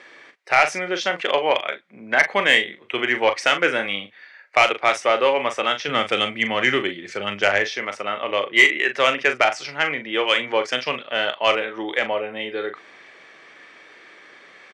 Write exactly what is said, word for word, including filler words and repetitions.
ترس اینو داشتم که آقا نکنه تو بری واکسن بزنی فردا پس فردا آقا مثلا چه نام فلان بیماری رو بگیری، فلان جهش، مثلا حالا یه اتفاقی که از بحثشون همین دیگه، آقا این واکسن چون آره رو ام آر ان ای داره